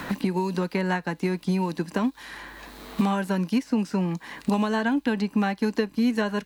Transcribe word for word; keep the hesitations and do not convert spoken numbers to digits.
किगो दोकेला कातियो की वो तुपतंग मारजन की सुंग सुंग गोमला रंग टडिक मा क्यों तब की ज़्यादा